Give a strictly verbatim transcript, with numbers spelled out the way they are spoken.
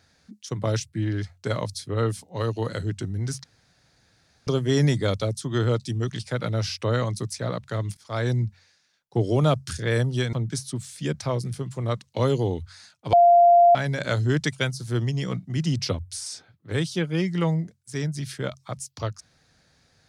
zum Beispiel der auf zwölf Euro erhöhte Mindest, andere weniger. Dazu gehört die Möglichkeit einer steuer- und sozialabgabenfreien Corona-Prämie von bis zu viertausendfünfhundert Euro. Aber eine erhöhte Grenze für Mini- und Midi-Jobs. Welche Regelung sehen Sie für Arztpraxen